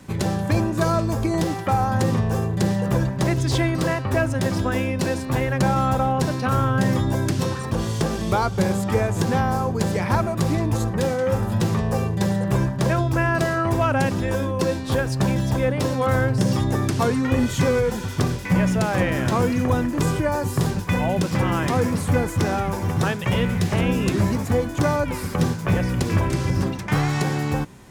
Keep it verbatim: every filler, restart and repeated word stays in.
Things are looking fine. It's a shame that doesn't explain this pain I got all the time. My best guess now is you have a pinched nerve. No matter what I do, it just keeps getting worse. Are you insured? Yes, I am. Are you under stress? All the time. Are you stressed now? I'm in pain. Do you take drugs? Yes, please.